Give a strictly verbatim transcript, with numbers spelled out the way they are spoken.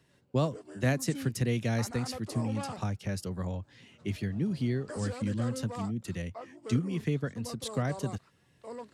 Well, that's it for today, guys. Thanks for tuning into Podcast Overhaul. If you're new here or if you learned something new today, do me a favor and subscribe to the